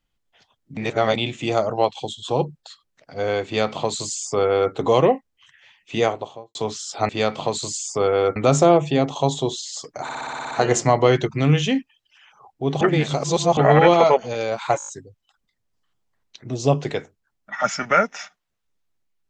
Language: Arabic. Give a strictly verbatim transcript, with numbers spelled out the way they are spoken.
جنينة منيل فيها أربع تخصصات. آه، فيها تخصص آه، تجارة، فيها تخصص فيها تخصص آه، هندسة، فيها تخصص حاجة اسمها بايوتكنولوجي، وتخصص آخر هو عارفها طبعا. آه، حاسبة. بالظبط كده. حاسبات.